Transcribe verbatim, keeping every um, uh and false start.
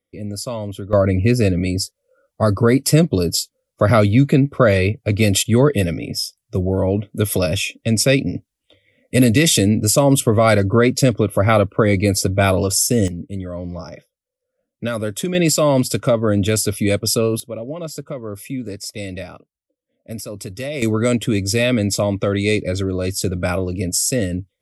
in the Psalms regarding his enemies are great templates for how you can pray against your enemies, the world, the flesh, and Satan. In addition, the Psalms provide a great template for how to pray against the battle of sin in your own life. Now, there are too many Psalms to cover in just a few episodes, but I want us to cover a few that stand out. And so today we're going to examine Psalm thirty-eight as it relates to the battle against sin